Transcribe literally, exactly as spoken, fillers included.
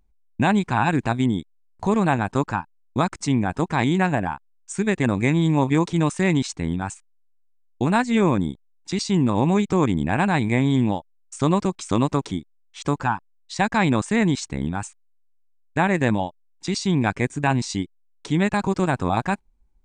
何かあるたびに、コロナがとか、ワクチンがとか言いながら、すべての原因を病気のせいにしています。同じように、自身の思い通りにならない原因を、その時その時、人か、社会のせいにしています。誰でも、自身が決断し、決めたことだと分かって